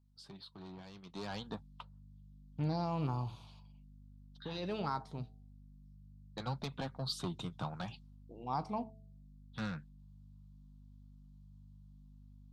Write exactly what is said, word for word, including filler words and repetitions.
Você escolheria a A M D ainda? Não, não. Escolheria um Athlon. Você não tem preconceito, então, né? Um Athlon? Hum.